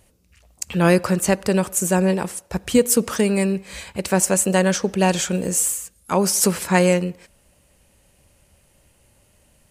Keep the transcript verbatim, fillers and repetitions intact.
neue Konzepte noch zu sammeln, auf Papier zu bringen, etwas, was in deiner Schublade schon ist, auszufeilen.